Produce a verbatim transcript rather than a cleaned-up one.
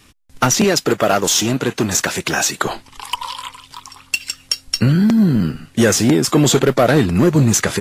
Así has preparado siempre tu Nescafé clásico. Mmm, y así es como se prepara el nuevo Nescafé.